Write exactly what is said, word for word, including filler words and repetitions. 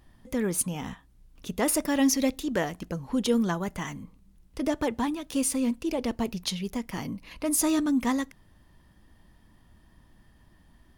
Terusnya, kita sekarang sudah tiba di penghujung lawatan. Terdapat banyak kisah yang tidak dapat diceritakan dan saya menggalak